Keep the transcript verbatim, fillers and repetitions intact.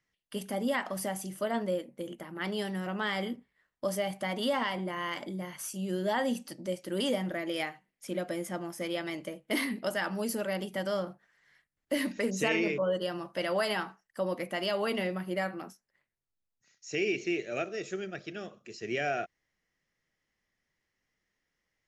que estaría, o sea, si fueran de- del tamaño normal, o sea, estaría la, la ciudad dist- destruida en realidad, si lo pensamos seriamente. O sea, muy surrealista todo, pensar que Sí, podríamos, pero bueno, como que estaría bueno imaginarnos. sí, sí. Aparte, yo me imagino que sería